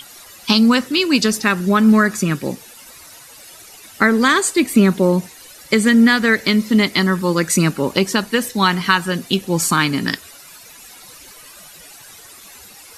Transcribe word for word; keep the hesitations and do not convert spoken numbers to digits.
Hang with me, we just have one more example. Our last example is another infinite interval example, except this one has an equal sign in it.